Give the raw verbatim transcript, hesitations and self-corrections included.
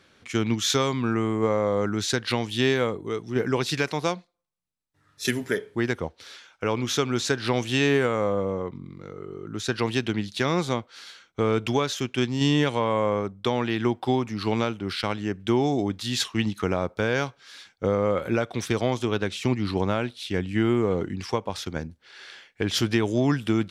que nous sommes le, euh, le sept janvier... Euh, le récit de l'attentat ? S'il vous plaît. Oui, d'accord. Alors, nous sommes le sept janvier, euh, le sept janvier deux mille quinze. Euh, doit se tenir euh, dans les locaux du journal de Charlie Hebdo, au dix rue Nicolas Appert, euh, la conférence de rédaction du journal qui a lieu euh, une fois par semaine. Elle se déroule de